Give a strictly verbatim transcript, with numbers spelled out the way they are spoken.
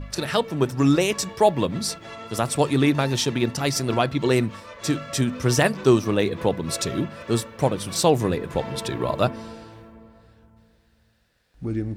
It's going to help them with related problems, because that's what your lead magnets should be, enticing the right people in to, to present those related problems to. Those products would solve related problems to, rather. William